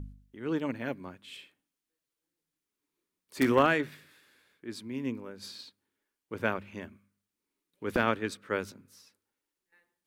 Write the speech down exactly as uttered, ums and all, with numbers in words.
you really don't have much. See, life is meaningless without Him, without His presence.